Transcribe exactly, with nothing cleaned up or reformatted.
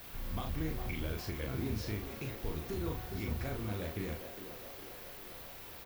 Maple y la Canadiense es portero y encarna la creatividad.